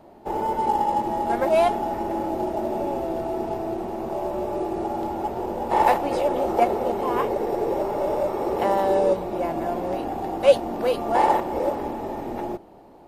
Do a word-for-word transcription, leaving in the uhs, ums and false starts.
Remember him? Uglies from his destiny path? Uh, yeah, no, wait. Wait, wait, what?